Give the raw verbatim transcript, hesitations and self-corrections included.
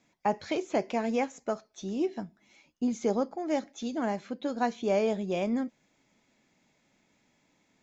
Après sa carrière sportive, il s'est reconverti dans la photographie aérienne.